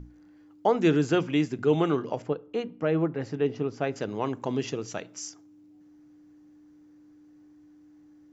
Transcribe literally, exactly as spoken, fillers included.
On the reserve list, the government will offer eight private residential sites and one commercial sites.